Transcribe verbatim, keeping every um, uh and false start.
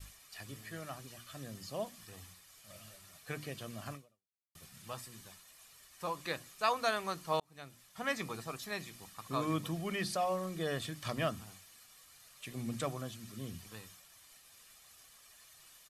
자기 표현을 하기 시작하면서 네. 어, 그렇게 저는 하는 거라고 맞습니다. 더 이렇게 싸운다는 건 더 그냥 편해진 거죠. 서로 친해지고 가까워지고. 그 두 분이 싸우는 게 싫다면 네. 지금 문자 보내신 분이 네.